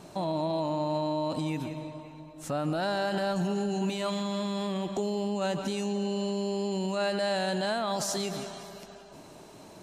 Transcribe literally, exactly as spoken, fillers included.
فما له من قوة ولا ناصر